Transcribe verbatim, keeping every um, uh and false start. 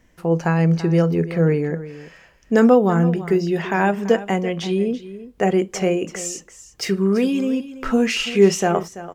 full-time to build your career. Number one, because you have the energy that it takes to really push yourself